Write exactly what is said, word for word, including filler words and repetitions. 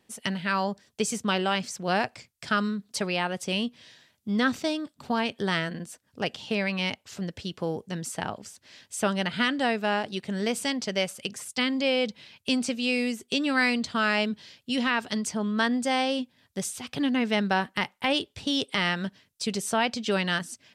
and how this is my life's work come to reality, nothing quite lands like hearing it from the people themselves. So I'm going to hand over. You can listen to this extended interviews in your own time. You have until Monday, the second of November at eight p.m. to decide to join us.